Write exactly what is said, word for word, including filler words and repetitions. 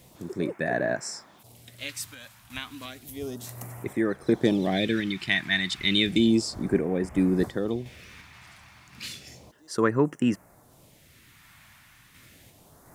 Complete badass. Expert mountain bike village. If you're a clip-in rider and you can't manage any of these, you could always do the turtle. So I hope these